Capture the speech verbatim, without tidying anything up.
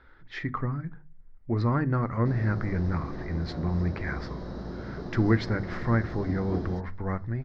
she cried. Was I not unhappy enough in this lonely castle, to which that frightful yellow dwarf brought me?